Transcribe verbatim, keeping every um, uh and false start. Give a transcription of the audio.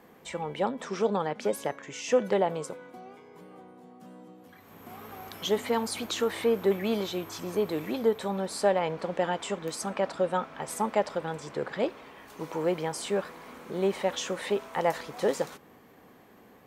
ambiante, toujours dans la pièce la plus chaude de la maison. Je fais ensuite chauffer de l'huile. J'ai utilisé de l'huile de tournesol à une température de cent quatre-vingts à cent quatre-vingt-dix degrés. Vous pouvez bien sûr les faire chauffer à la friteuse.